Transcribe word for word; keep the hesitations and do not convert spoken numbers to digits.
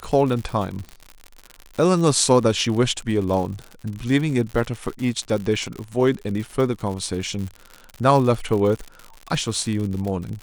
cold and time. Eleanor saw that she wished to be alone, and believing it better for each that they should avoid any further conversation, now left her with, "I shall see you in the morning."